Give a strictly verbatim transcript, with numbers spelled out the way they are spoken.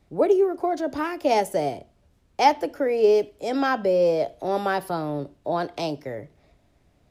Where do you record your podcast at? At the crib, in my bed, on my phone, on Anchor.